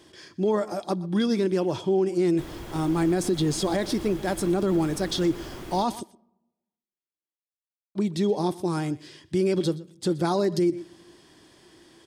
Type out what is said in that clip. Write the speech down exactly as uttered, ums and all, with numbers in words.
More, I'm really going to be able to hone in uh, my messages. So I actually think that's another one. It's actually off. We do offline, being able to, to validate